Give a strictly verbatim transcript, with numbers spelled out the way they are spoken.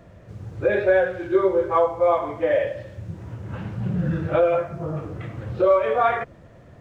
This has to do with how far we get. Uh, so if I